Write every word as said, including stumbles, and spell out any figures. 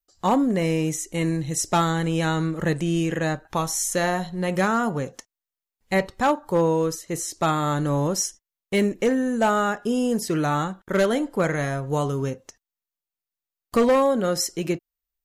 Omnes in Hispaniam redire posse negavit, et paucos Hispanos in illa insula relinquere voluit. Colonos igit